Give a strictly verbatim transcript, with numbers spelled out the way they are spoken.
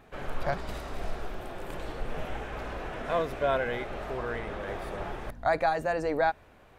Okay. I was about at eight and a quarter anyway, so. All right, guys, that is a wrap.